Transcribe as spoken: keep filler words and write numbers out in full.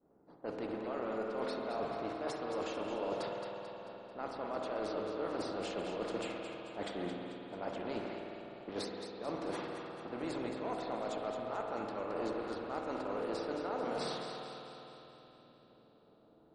that the Gemara talks about the festival of Shavuot, not so much as observances of Shavuot, which actually are not unique, we just Yom Tov. But the reason we talk so much about Matan Torah is because Matan Torah is synonymous